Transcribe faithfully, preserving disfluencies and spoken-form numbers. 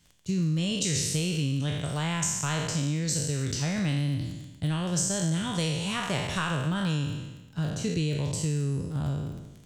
do major saving like the last five, ten years of their retirement, and, and all of a sudden now they have that pot of money uh, to be able to uh,